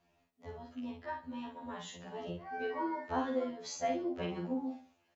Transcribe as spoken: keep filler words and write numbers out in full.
Да вот мне, как моя мамаша говорит, бегу, падаю, встаю, побегу.